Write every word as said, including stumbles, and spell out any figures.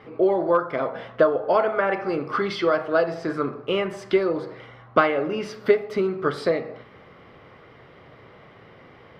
or workout that will automatically increase your athleticism and skills by at least fifteen percent.